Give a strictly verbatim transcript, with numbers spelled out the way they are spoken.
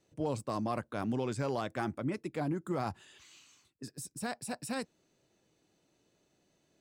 puolisataa markkaa ja mulla oli sellainen kämppä. Miettikää nykyään, sä, sä, sä et